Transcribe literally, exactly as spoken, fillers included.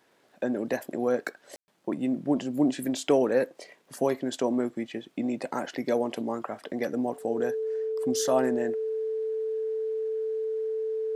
and it will definitely work. But you, once, once you've installed it, before you can install MoCreatures, you need to actually go onto Minecraft and get the mod folder from signing in.